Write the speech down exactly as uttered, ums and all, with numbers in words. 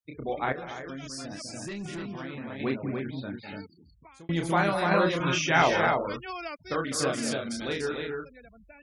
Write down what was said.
Irish Spring scent. Zings your brain and wakens your senses. So when you finally emerge from the shower, thirty-seven minutes later,